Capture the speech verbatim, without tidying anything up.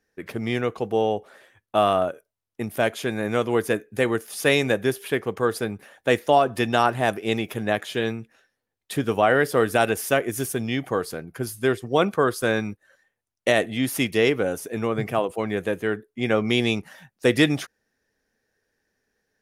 communicable uh, infection. In other words, that they were saying that this particular person they thought did not have any connection to the virus, or is that a sec- is this a new person? Because there's one person at U C Davis in Northern California that they're, you know, meaning they didn't